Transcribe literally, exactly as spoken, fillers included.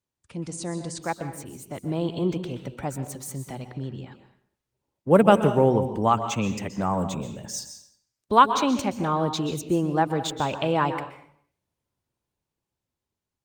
can discern discrepancies that may indicate the presence of synthetic media. What about the role of blockchain technology in this? Blockchain technology is being leveraged by A I